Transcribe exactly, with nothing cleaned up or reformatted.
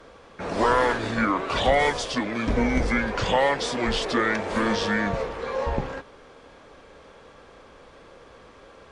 Around here, constantly moving, constantly staying busy.